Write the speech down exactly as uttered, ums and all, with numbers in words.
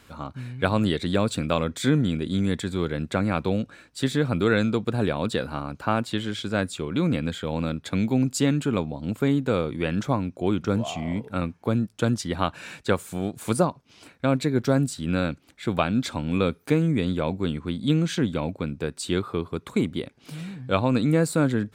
哈，然后呢也是邀请到了知名的音乐制作人张亚东。其实很多人都不太了解他，他其实是在九六年的时候呢成功监制了王菲的原创国语专辑，嗯，专专辑哈叫浮浮躁。然后这个专辑呢是完成了根源摇滚与英式摇滚的结合和蜕变，然后呢应该算是